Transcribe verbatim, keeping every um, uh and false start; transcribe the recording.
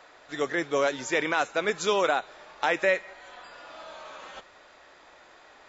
Dico, credo gli sia rimasta mezz'ora. Ai te